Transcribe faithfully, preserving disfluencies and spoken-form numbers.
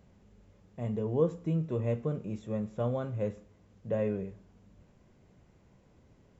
and the worst thing to happen is when someone has diarrhoea